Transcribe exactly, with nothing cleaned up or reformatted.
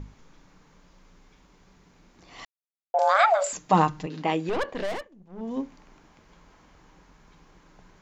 Мама с папой дает Red Bull.